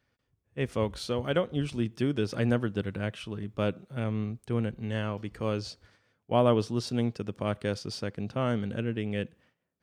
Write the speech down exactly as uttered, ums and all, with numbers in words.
Hey folks, so I don't usually do this. I never did it actually, but I'm doing it now because while I was listening to the podcast the second time and editing it,